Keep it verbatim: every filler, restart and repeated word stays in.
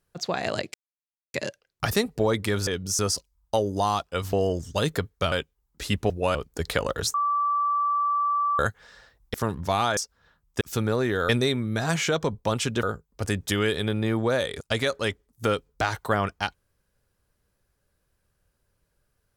That's why I like it. I think Boy gives us a lot of what like about people what the killers. Different vibes, they're familiar, and they mash up a bunch of different, but they do it in a new way. I get like the background